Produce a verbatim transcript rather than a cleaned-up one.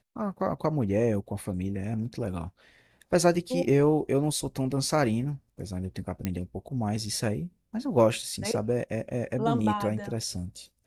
Ah, com a, com a mulher ou com a família, é muito legal. Apesar de que Tu, eu, eu não sou tão dançarino, apesar de eu ter que aprender um pouco mais isso aí. Mas eu gosto, assim, né? sabe? É, é, é bonito, é Lambada. interessante.